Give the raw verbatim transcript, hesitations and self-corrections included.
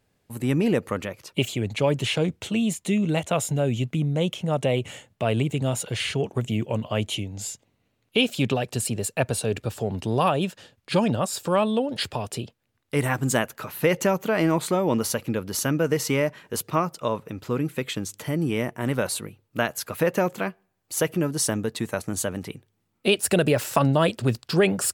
of the Amelia Project. If you enjoyed the show, please do let us know. You'd be making our day by leaving us a short review on iTunes. If you'd like to see this episode performed live, join us for our launch party. It happens at Café Teatret in Oslo on the second of December this year as part of Imploding Fiction's ten-year anniversary. That's Café Teatret, second of December two thousand seventeen. It's going to be a fun night with drinks,